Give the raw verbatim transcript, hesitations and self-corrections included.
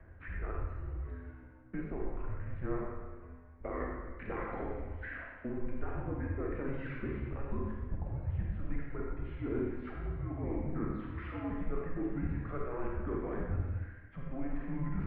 Besok harusnya äh, wieder einkaufen muss. Und da haben wir da gleich sprechen. Ansonsten begrüße ich jetzt zunächst mal dich hier als Zuhörer oder Zuschauer, je nachdem auf welchem Kanal du dabei bist, zur neuen Folge des